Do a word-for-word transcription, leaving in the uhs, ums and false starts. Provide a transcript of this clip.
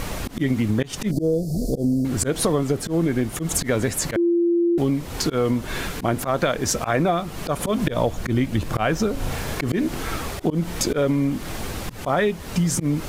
irgendwie mächtige ähm, Selbstorganisation in den fünfziger, sechziger und ähm, mein Vater ist einer davon, der auch gelegentlich Preise gewinnt. Und ähm, bei diesen